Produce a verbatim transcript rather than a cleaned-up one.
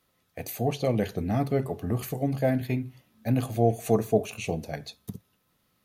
Het voorstel legt de nadruk op luchtverontreiniging en de gevolgen voor de volksgezondheid.